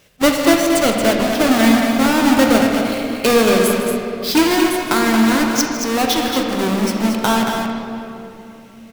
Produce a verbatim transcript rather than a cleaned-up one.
The fifth tip that we can learn from the book is humans are not logical beings, we are